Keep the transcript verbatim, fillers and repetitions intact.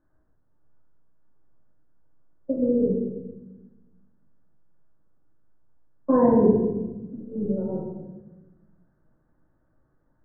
うん。はい。いいな。